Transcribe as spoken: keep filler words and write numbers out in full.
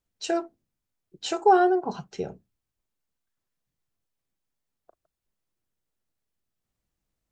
추, 추구하는 것 같아요.